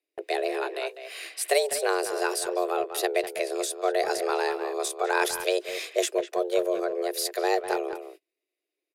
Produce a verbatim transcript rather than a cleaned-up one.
Byli hlady. Strýc nás zásoboval přebytky z hospody a z malého hospodářství, jež mu podivuhodně vzkvétalo.